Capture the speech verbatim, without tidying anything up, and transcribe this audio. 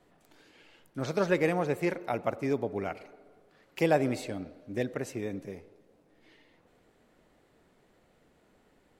Nosotros le queremos decir al Partido Popular que la dimisión del presidente